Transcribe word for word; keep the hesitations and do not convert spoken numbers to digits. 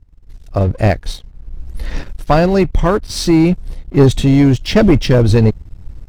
of x. Finally, part C is to use Chebyshev's inequality